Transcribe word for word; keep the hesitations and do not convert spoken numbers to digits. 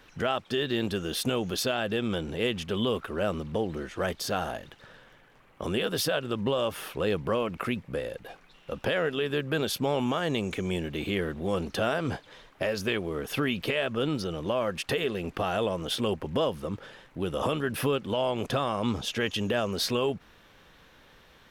dropped it into the snow beside him, and edged a look around the boulder's right side. On the other side of the bluff lay a broad creek bed. Apparently there'd been a small mining community here at one time, as there were three cabins and a large tailing pile on the slope above them, with a hundred-foot long tom stretching down the slope.